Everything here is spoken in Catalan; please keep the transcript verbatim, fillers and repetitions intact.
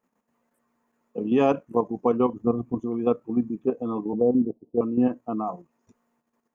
Aviat va ocupar llocs de responsabilitat política en el govern de Saxònia-Anhalt.